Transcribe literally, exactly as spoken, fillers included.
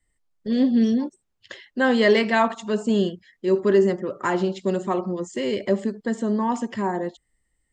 Uhum. Não, e é legal que, tipo assim, eu, por exemplo, a gente, quando eu falo com você, eu fico pensando, nossa, cara.